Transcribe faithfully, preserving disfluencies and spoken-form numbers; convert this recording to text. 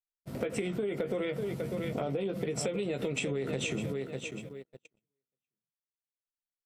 По территории, которая, которая дает представление о том, чего я хочу.